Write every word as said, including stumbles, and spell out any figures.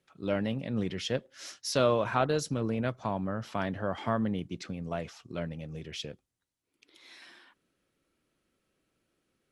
learning, and leadership. So how does Melina Palmer find her harmony between life, learning, and leadership?